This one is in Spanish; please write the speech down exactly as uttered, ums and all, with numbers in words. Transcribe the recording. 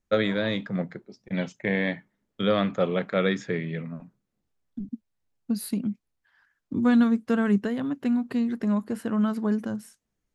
la vida y como que pues tienes que levantar la cara y seguir, ¿no? Pues sí. Bueno, Víctor, ahorita ya me tengo que ir, tengo que hacer unas vueltas.